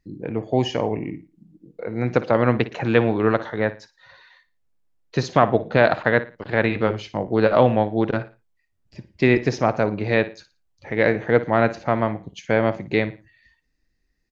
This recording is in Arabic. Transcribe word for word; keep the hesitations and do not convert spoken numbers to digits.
الوحوش او ال- اللي انت بتعملهم بيتكلموا بيقولوا لك حاجات، تسمع بكاء حاجات غريبة مش موجودة او موجودة، تبتدي تسمع توجيهات، حاجات حاجات معينة تفهمها ما كنتش فاهمها في الجيم.